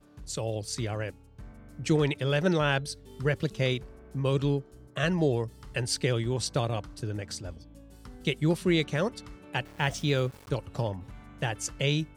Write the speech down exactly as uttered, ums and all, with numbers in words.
Sol C R M. Join eleven Labs, Replicate, Modal, and more, and scale your startup to the next level. Get your free account at attio dot com. That's A